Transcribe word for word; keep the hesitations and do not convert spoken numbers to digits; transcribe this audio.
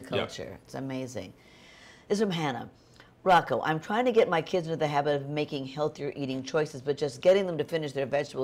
culture. Yep. It's amazing. This is from Hannah. Rocco, I'm trying to get my kids into the habit of making healthier eating choices, but just getting them to finish their vegetables